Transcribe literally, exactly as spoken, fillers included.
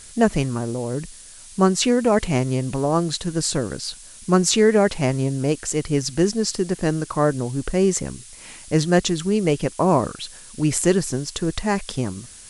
"Nothing, my lord. Monsieur d'Artagnan belongs to the service. Monsieur d'Artagnan makes it his business to defend the cardinal who pays him, as much as we make it ours, we citizens, to attack him.